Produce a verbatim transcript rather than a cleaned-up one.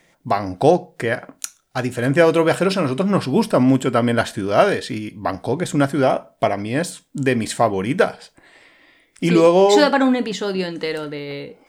Bangkok, que a, a diferencia de otros viajeros, a nosotros nos gustan mucho también las ciudades. Y Bangkok es una ciudad, para mí es de mis favoritas. Y sí, luego... Eso da para un episodio entero de...